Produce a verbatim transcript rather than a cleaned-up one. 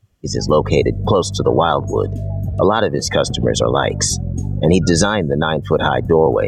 is located close to the Wildwood. A lot of his customers are likes, and he designed the nine-foot-high doorway